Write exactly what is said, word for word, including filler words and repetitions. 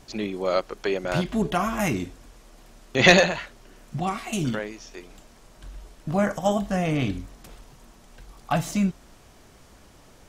Just knew you were, but be a man. People die. Yeah. Why? Crazy. Where are they? I've seen